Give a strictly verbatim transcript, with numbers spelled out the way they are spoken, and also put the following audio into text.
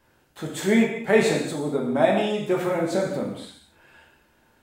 to treat patients with many different symptoms.